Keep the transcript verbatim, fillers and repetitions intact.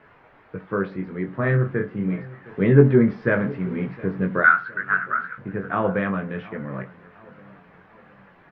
the first season. We planned for fifteen weeks. We ended up doing seventeen weeks because Nebraska, because Alabama and Michigan were like